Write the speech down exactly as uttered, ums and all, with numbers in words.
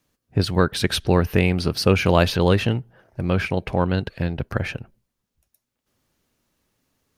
His works explore themes of social isolation, emotional torment, and depression.